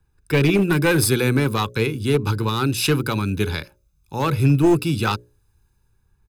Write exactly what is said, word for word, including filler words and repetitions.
کریم نگر ضلع میں واقع یہ بھگوان شیو کا مندر ہے اور ہندؤوں کی یات